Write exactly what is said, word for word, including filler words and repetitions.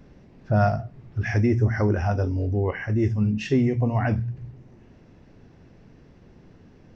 فالحديث حول هذا الموضوع حديث شيق وعذب.